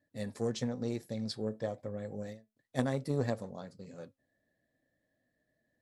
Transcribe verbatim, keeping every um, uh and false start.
And fortunately, things worked out the right way. And I do have a livelihood.